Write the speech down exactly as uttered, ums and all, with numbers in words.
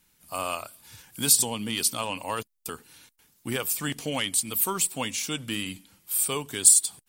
Uh, this is on me. It's not on Arthur. We have three points, and the first point should be focused